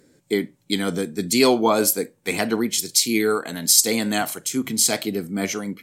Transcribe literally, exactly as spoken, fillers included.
It, you know, the, the deal was that they had to reach the tier and then stay in that for two consecutive measuring